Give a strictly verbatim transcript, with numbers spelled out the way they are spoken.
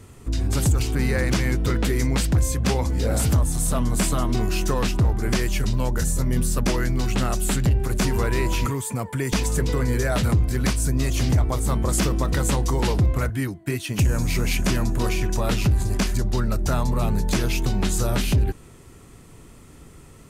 За все, что я имею, только ему спасибо. Я остался сам на сам, ну что ж, добрый вечер. Много с самим собой нужно обсудить противоречий. Груз на плечи с тем, кто не рядом, делиться нечем. Я пацан простой, показал голову, пробил печень. Чем жестче, тем проще по жизни. Где больно, там раны те, что мы зашили.